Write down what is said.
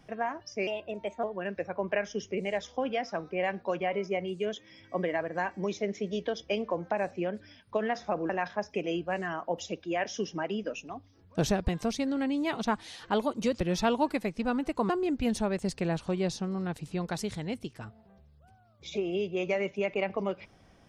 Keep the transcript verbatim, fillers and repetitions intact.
verdad, se empezó, bueno, empezó a comprar sus primeras joyas, aunque eran collares y anillos, hombre, la verdad, muy sencillitos en comparación con las fabulosas alhajas que le iban a obsequiar sus maridos, ¿no? O sea, pensó siendo una niña, o sea, algo, yo, pero es algo que efectivamente, como también pienso a veces que las joyas son una afición casi genética. Sí, y ella decía que eran como